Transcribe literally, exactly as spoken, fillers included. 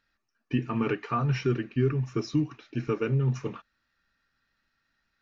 Die amerikanische Regierung versucht, die Verwendung von